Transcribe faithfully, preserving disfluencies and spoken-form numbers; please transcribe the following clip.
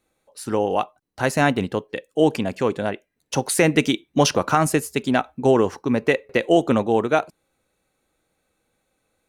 スローは対戦相手にとって大きな脅威となり、直線的もしくは間接的なゴールを含めてで多くのゴールが